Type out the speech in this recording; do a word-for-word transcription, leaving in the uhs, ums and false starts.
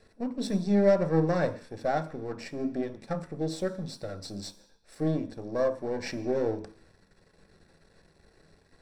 What was a year out of her life, if afterward she would be in comfortable circumstances, free to love where she willed?